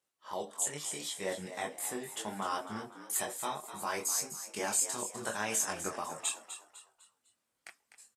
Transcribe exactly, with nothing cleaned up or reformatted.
Hauptsächlich werden Äpfel, Tomaten, Pfeffer, Weizen, Gerste und Reis angebaut.